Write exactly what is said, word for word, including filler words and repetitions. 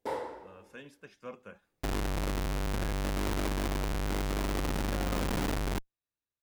sedemdesiate štyri.